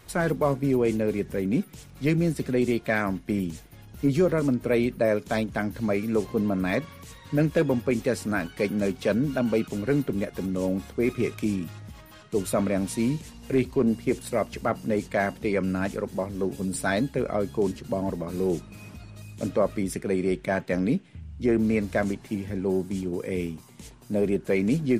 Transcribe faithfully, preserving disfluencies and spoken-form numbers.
ផ្សាយរបស់ วี โอ เอ នៅរាត្រីនេះយើងមានសេចក្តីរាយការណ៍អំពីនាយករដ្ឋមន្ត្រីដែលតែងតាំងថ្មីលោកហ៊ុនម៉ាណែតនឹងទៅបំពេញទស្សនកិច្ចនៅចិនដើម្បីពង្រឹងទំនាក់ទំនងទ្វេភាគីលោកសំរងស៊ីរិះគន់ភាពស្របច្បាប់នៃការផ្ទេរអំណាចរបស់លោកហ៊ុនសែនទៅឲ្យកូនច្បងរបស់លោកបន្ទាប់ពីសេចក្តីរាយការណ៍ទាំងនេះយើងមានកម្មវិធី Hello វី โอ เอ នៅរាត្រីនេះយើង